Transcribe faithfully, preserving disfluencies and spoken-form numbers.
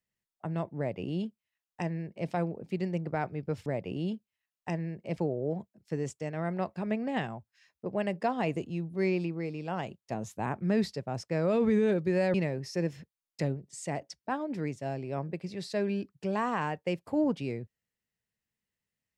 I'm not ready. And if I if you didn't think about me before ready, and if all for this dinner, I'm not coming now. But when a guy that you really, really like does that, most of us go, oh, I'll be there, I'll be there. You know, sort of don't set boundaries early on because you're so glad they've called you.